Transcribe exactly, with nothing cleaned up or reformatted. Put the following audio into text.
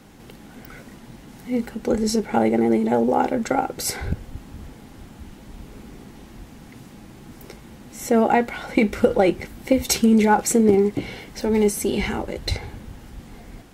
A couple of this is probably going to need a lot of drops. So I probably put like fifteen drops in there. So we're going to see how it